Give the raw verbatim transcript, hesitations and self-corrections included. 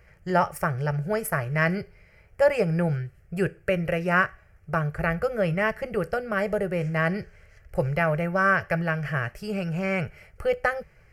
เลาะฝั่งลำห้วยสายนั้นกะเหรี่ยงหนุ่มหยุดเป็นระยะบางครั้งก็เงยหน้าขึ้นดูต้นไม้บริเวณนั้นผมเดาได้ว่ากำลังหาที่แห้งๆเพื่อตั้ง